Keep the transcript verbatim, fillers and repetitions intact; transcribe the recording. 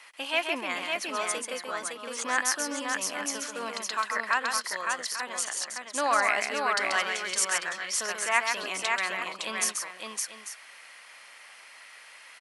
A heavy man, as well as a big one, he was not so amusing and so fluent a talker out of school as his predecessor, nor, as we were delighted to discover, so exacting and tyrannical in school.